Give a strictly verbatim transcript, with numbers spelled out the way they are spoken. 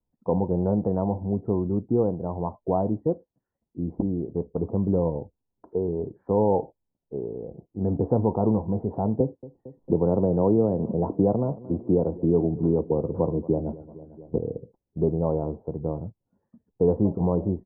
como que no entrenamos mucho glúteo, entrenamos más cuádriceps. Y sí, de- por ejemplo, eh, yo eh, me empecé a enfocar unos meses antes de ponerme de novio en, en las piernas y sí he recibido cumplido por, por mis piernas, eh, de mi novia sobre todo, ¿no? Pero sí, como decís,